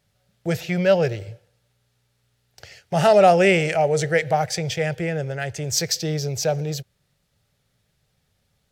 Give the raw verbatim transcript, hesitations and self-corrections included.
with humility. Muhammad Ali uh, was a great boxing champion in the nineteen sixties and seventies.